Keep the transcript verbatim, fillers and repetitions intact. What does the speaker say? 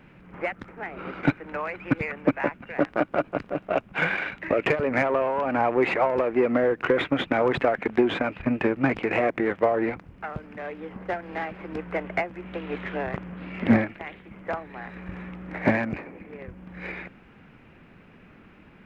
Jet plane. It's the noise you hear in the background. Well, tell him hello, and I wish all of you a Merry Christmas, and I wish I could do something to make it happier for you. Oh, no, you're so nice, and you've done everything you could. And, Thank you so much. And